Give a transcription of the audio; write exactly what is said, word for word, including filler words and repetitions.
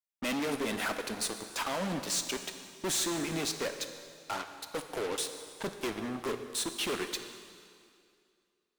Many of the inhabitants of the town and district who soon in his debt, and, of course, had given good security.